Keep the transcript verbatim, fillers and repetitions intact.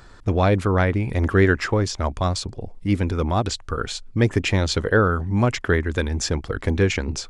The wide variety and greater choice now possible, even to the modest purse, make the chance of error much greater than in simpler conditions.